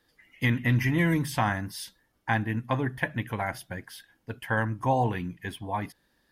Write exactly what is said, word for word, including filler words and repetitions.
In engineering science and in other technical aspects, the term galling is widespread.